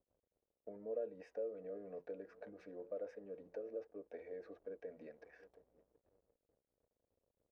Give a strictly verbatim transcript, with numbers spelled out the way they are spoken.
Un moralista dueño de un hotel exclusivo para señoritas las protege de sus pretendientes.